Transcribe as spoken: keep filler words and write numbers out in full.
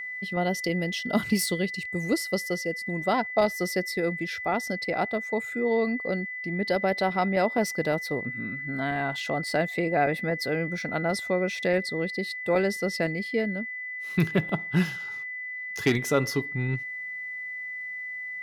war das den Menschen auch nicht so richtig bewusst, was das jetzt nun war. War es das jetzt hier irgendwie Spaß, eine Theatervorführung? Und die Mitarbeiter haben ja auch erst gedacht, so, hm, naja, Schornsteinfeger habe ich mir jetzt irgendwie ein bisschen anders vorgestellt. So richtig doll ist das ja nicht hier, ne? Trainingsanzug, hm.